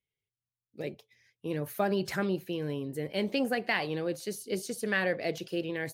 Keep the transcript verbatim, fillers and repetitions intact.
like, you know, funny tummy feelings and, and things like that. You know, it's just, it's just a matter of educating ourselves